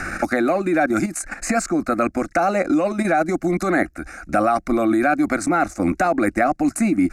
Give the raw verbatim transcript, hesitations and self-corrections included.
Ok, Lolli Radio Hits si ascolta dal portale lolli radio punto net, dall'app Lolli Radio per smartphone, tablet e Apple T V